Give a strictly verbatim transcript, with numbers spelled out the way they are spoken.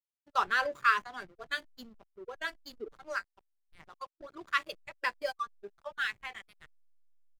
ต่อหน้าลูกค้าซะหน่อยหนูก็นั่งกินของหนูก็นั่งกินอยู่ข้างหลังของแอร์แล้วก็คุณลูกค้าเห็นแค่แป๊บเดียวตอนหนูเข้ามาแค่นั้นเองค่ะ